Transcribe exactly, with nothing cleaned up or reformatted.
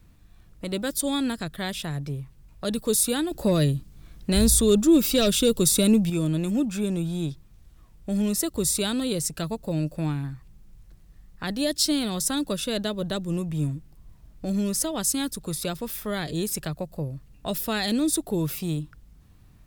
me de beto on na kakra hwade odi kosua no koi nanso oduru fie a ohwe kosua no bio no ne ho dure no yi ohunu se kosua no ye sika kokonko a ade a chen na osan kohwe dabo dabo no bio ohunu se wasen ato kosua foforo a e sika kokko ofa eno nso ko fie